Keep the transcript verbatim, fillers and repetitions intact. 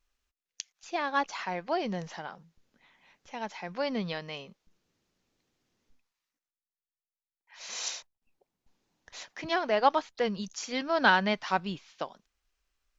치아가 잘 보이는 사람. 치아가 잘 보이는 연예인. 그냥 내가 봤을 땐 이 질문 안에 답이 있어.